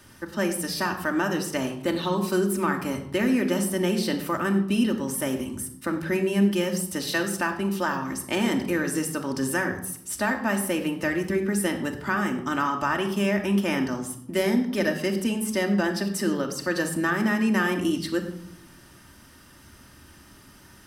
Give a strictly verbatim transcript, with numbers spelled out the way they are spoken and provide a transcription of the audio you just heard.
place to shop for Mother's Day, then Whole Foods Market. They're your destination for unbeatable savings, from premium gifts to show-stopping flowers and irresistible desserts. Start by saving thirty-three percent with Prime on all body care and candles. Then get a fifteen stem bunch of tulips for just nine ninety-nine each with